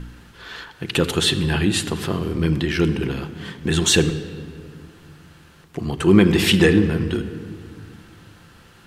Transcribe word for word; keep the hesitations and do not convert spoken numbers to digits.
avec quatre séminaristes, enfin même des jeunes de la maison S E M, pour m'entourer, même des fidèles, même de